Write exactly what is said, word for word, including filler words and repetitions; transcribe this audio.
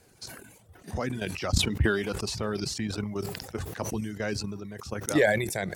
quite an adjustment period at the start of the season with a couple new guys into the mix like that. Yeah, anytime